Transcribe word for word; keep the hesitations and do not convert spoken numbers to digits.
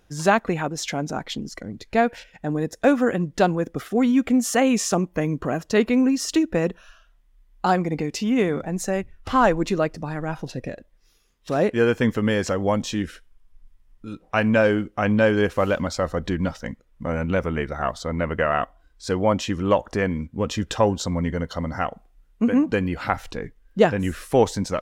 exactly how this transaction is going to go. And when it's over and done with, before you can say something breathtakingly stupid, I'm going to go to you and say, hi, would you like to buy a raffle ticket? Right? The other thing for me is I once you've, I know, I know that if I let myself, I'd do nothing. I'd never leave the house. I'd never go out. So once you've locked in, once you've told someone you're going to come and help, mm-hmm. then, then you have to. Yeah. Then you're forced into that